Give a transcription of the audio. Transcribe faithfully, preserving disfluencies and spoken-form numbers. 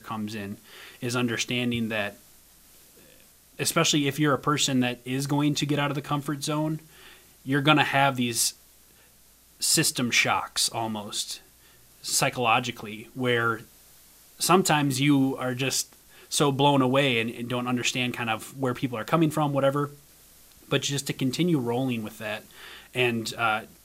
comes in, is understanding that, especially if you're a person that is going to get out of the comfort zone, you're going to have these system shocks almost psychologically, where sometimes you are just so blown away and, and don't understand kind of where people are coming from, whatever, but just to continue rolling with that and uh,